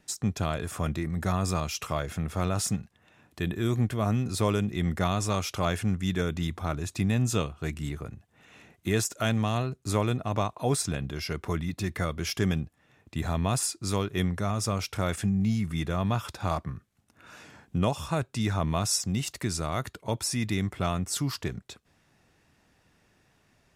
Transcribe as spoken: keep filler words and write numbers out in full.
Teil von dem Gazastreifen verlassen. Denn irgendwann sollen im Gazastreifen wieder die Palästinenser regieren. Erst einmal sollen aber ausländische Politiker bestimmen. Die Hamas soll im Gazastreifen nie wieder Macht haben. Noch hat die Hamas nicht gesagt, ob sie dem Plan zustimmt.